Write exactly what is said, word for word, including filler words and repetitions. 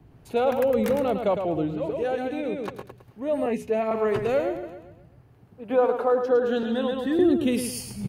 Tough. Oh, you don't have cup holders. Oh, yeah, you do. Real nice to have right there. You do have a car charger in the middle too, in case